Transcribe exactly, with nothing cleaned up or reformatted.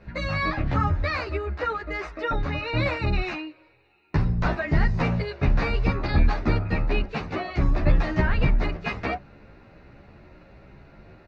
How dare you do this to me? அவளை விட்டு விட்டு என்ன வந்து கட்டிக்கிட்டு வெத்தலாயிட்டு கெட்டு